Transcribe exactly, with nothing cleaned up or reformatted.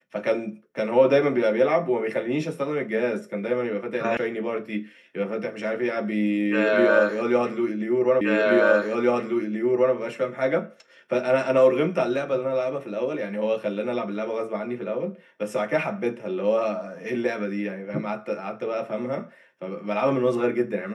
فكان كان هو دايما بيبقى بيلعب وما بيخلينيش استخدم الجهاز، كان دايما يبقى فاتح شايني بارتي، يبقى فاتح مش عارف ايه، بي يقعد يقعد يقعد ليور وانا يقعد يقعد ليور وانا مبقاش فاهم حاجه. فانا انا ارغمت على اللعبه اللي انا العبها في الاول، يعني هو خلاني العب اللعبه غصب عني في الاول، بس بعد كده حبيتها، اللي هو ايه اللعبه دي يعني، فاهم؟ قعدت قعدت بقى افهمها، فبلعبها من وانا صغير جدا يعني.